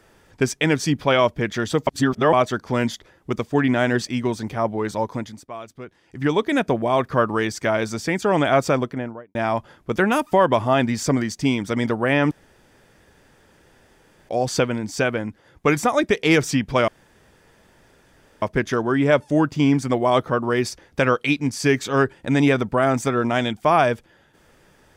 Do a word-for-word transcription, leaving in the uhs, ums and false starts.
this N F C playoff picture. So far, their spots are clinched with the 49ers, Eagles, and Cowboys all clinching spots. But if you're looking at the wild card race, guys, the Saints are on the outside looking in right now, but they're not far behind these some of these teams. I mean, the Rams, all seven and seven, but it's not like the A F C playoff picture where you have four teams in the wild card race that are eight and six, or and then you have the Browns that are nine and five.